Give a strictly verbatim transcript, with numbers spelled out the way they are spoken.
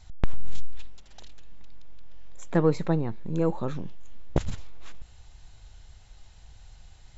с тобой все понятно я ухожу